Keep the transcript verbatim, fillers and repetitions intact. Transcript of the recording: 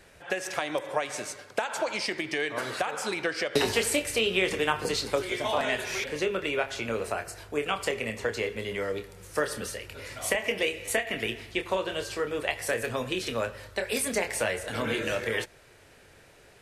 This time of crisis. That's what you should be doing. That's leadership. After sixteen years of in opposition spokesperson on finance, presumably you actually know the facts. We have not taken in thirty-eight million euro a week. First mistake. Secondly, secondly, you've called on us to remove excise on home heating oil. There isn't excise on home heating oil, Piers.